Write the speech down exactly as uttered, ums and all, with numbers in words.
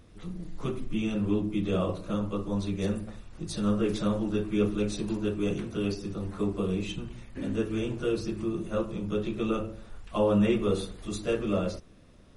could be and will be the outcome, but once again, it's another example that we are flexible, that we are interested in cooperation, and that we are interested to help in particular our neighbors to stabilize.